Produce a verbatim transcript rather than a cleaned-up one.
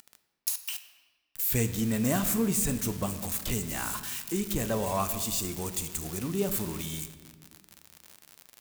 Fegi nene ya bũrũri Central Bank of Kenya ĩkĩenda wa wabici cia igoti itũgĩru rĩa bũrũri.